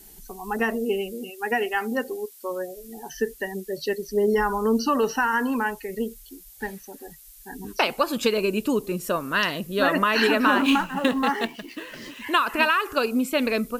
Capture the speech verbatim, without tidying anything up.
insomma magari, magari cambia tutto e a settembre ci risvegliamo non solo sani ma anche ricchi, pensa te. Eh, so. Beh, può succedere di tutto, insomma, eh. Io Beh, mai dire mai. Ormai, ormai. No, tra l'altro mi sembra impo-